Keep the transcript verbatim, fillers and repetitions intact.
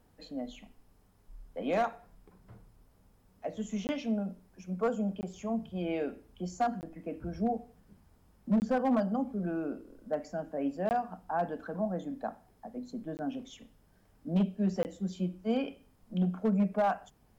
vaccination. D'ailleurs, à ce sujet, je me, je me pose une question qui est, qui est simple depuis quelques jours. Nous savons maintenant que le vaccin Pfizer a de très bons résultats avec ces deux injections, mais que cette société ne produit pas